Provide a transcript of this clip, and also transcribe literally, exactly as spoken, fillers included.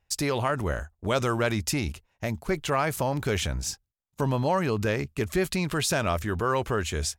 steel hardware, weather-ready teak, and quick-dry foam cushions. For Memorial Day, get fifteen percent off your Burrow purchase